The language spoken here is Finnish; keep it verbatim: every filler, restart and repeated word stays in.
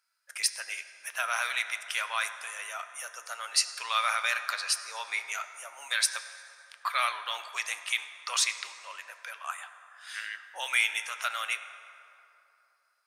niin vetää vähän ylipitkiä vaihtoja ja, ja tota no, niin sitten tullaan vähän verkkaisesti omiin. Ja, ja mun mielestä Granlund on kuitenkin tosi tunnollinen pelaaja mm. omiin. Niin, tota no, niin